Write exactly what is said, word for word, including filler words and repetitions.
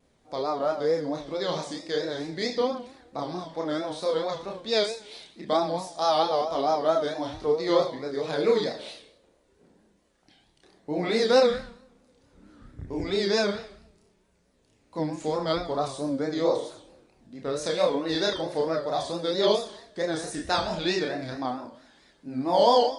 palabra de nuestro Dios. Así que les invito, vamos a ponernos sobre nuestros pies y vamos a la palabra de nuestro Dios. Dile Dios, aleluya. Un líder, un líder conforme al corazón de Dios. Dice el Señor, un líder conforme al corazón de Dios, que necesitamos líderes, mis hermanos. No